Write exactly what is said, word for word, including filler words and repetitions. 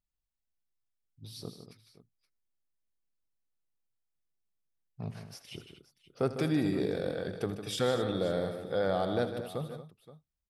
بالظبط. فقلت لي آه، انت بتشتغل آه، على اللابتوب صح؟